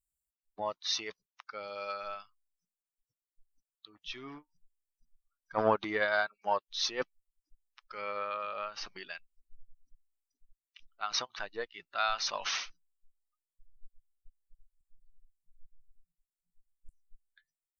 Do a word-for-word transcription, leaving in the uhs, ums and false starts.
mode shift ke tujuh, kemudian mode shift ke sembilan. Langsung saja kita solve.